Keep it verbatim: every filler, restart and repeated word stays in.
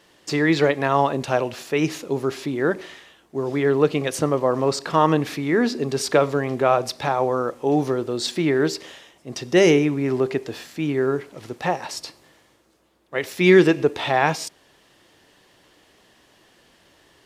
Series right now entitled Faith Over Fear, where we are looking at some of our most common fears and discovering God's power over those fears. And today we look at the fear of the past, right? Fear that the past